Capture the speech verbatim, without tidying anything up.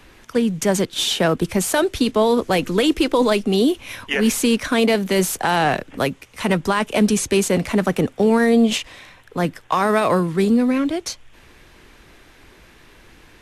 does it show? Because some people, like lay people like me, yes. we see kind of this uh, like kind of black empty space and kind of like an orange like aura or ring around it.